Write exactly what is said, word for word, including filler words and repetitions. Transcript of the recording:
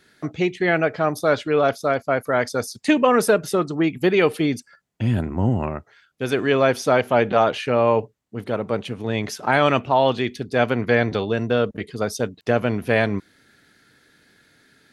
on patreon.com slash real life sci-fi for access to two bonus episodes a week, video feeds, and more. Visit real life sci-fi dot show. We've got a bunch of links. I owe an apology to Devin Van Delinda because I said Devin Van